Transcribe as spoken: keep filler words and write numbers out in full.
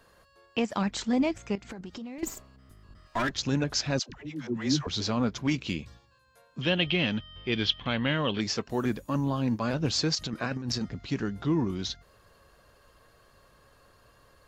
Is Arch Linux good for beginners? Arch Linux has pretty good resources on its wiki. Then again, it is primarily supported online by other system admins and computer gurus.